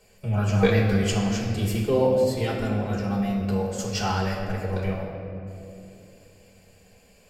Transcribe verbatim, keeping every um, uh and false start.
un ragionamento, diciamo, scientifico, sia per un ragionamento sociale, perché proprio